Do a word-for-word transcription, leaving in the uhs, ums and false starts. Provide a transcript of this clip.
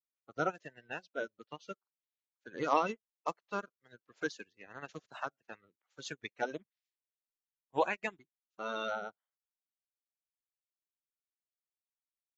لدرجة إن الناس بقت بتثق في ال إيه آي أكتر من الprofessors. يعني أنا شُفت حد كان الprofessor بيتكلم، هو قاعد جنبي، ف